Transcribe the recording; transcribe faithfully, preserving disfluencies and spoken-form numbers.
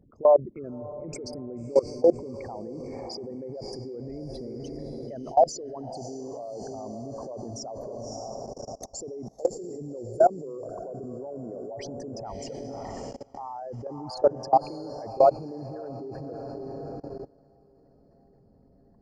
club in, interestingly, North Oakland County, so they may have to do a name change, and also wanted to do a um, new club in South Carolina. So they opened in November a club in Romeo, Washington Township. Uh, then we started talking. I brought him in here and gave him a